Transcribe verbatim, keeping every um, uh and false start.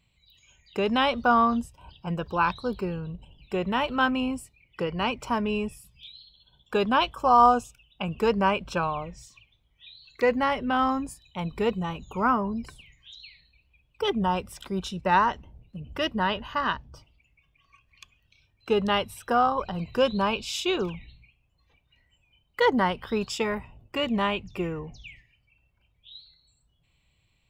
Good night, Bones and the Black Lagoon. Good night, Mummies. Good night, Tummies. Good night, Claws and good night, Jaws. Good night, Moans and good night, Groans. Good night, Screechy Bat and good night, Hat. Good night, Skull and good night, Shoe. Good night, Creature. Good night, Goo.